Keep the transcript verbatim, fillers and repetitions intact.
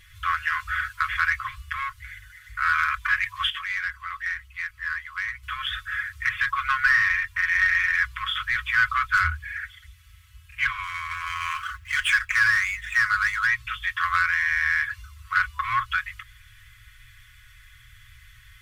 sogno a fare gruppo, a, a ricostruire quello che è il D N A Juventus, e secondo me eh, posso dirti una cosa, io, io cercherei insieme alla Juventus di trovare un accordo e di